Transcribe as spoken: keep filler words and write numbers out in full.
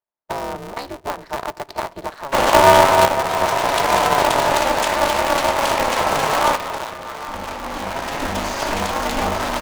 เอ่อไม่ทุกวันค่ะอาจจะแค่อาทิตย์ละครั้ง